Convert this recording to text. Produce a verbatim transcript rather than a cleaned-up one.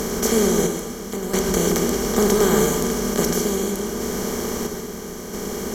teulu yn wedyn ond mae y tŷ.